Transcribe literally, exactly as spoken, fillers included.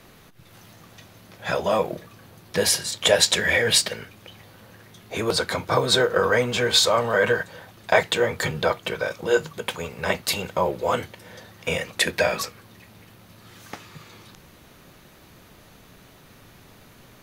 Hello, this is Chester Hairston. He was a composer, arranger, songwriter, actor, and conductor that lived between nineteen oh one and two thousand.